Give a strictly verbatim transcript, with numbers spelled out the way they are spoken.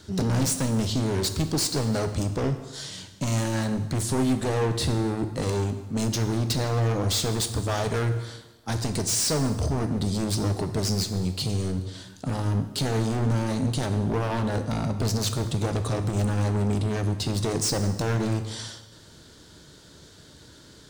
The nice thing to hear is people still know people, and before you go to a major retailer or service provider, I think it's so important to use local business when you can. Um, Carrie, you and I and Kevin, we're on a, a business group together called B and I. We meet here every Tuesday at seven thirty.